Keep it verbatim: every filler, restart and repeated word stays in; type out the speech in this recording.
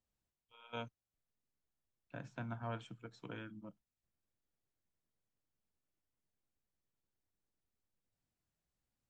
آه، لا استنى احاول اشوف لك سؤال بقى.